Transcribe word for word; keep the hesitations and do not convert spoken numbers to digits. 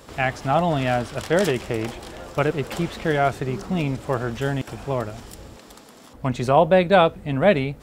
acts not only as a Faraday cage, but it, it keeps Curiosity clean for her journey to Florida. When she's all bagged up and ready,